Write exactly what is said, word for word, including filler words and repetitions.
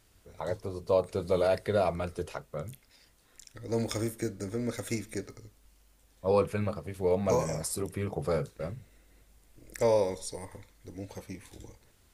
حاجات تفضل تقعد تفضل قاعد كده عمال تضحك، فاهم. دمه خفيف جدا، فيلم خفيف كده. هو الفيلم خفيف وهم اللي اه. مثلوا فيه الخفاف، فاهم. اه، بصراحة دمهم خفيف.